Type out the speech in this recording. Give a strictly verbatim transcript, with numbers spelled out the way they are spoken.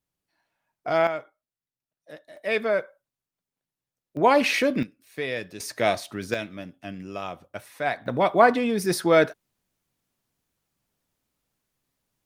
Uh, Ava, why shouldn't fear, disgust, resentment, and love affect? Why, why do you use this word